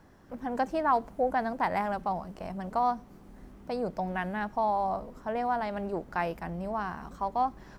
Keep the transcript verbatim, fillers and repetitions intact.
มันก็ที่เราพูดกันตั้งแต่แรกแล้วเปล่าแกมันก็ไปอยู่ตรงนั้นนะพอเขาเรียกว่าอะไรมันอยู่ไกลกันนี่ว่าเขาก็